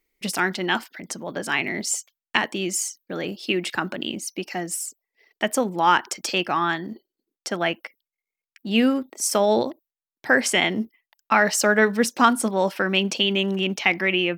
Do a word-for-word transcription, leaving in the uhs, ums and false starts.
just aren't enough principal designers at these really huge companies, because that's a lot to take on, to like, you, sole person, are sort of responsible for maintaining the integrity of